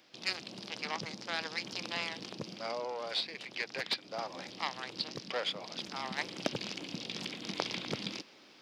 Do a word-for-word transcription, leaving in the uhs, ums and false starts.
Did you want me to try to reach him there? No, uh, see if you get Dixon Donnelly. All right, sir. Press office. All right.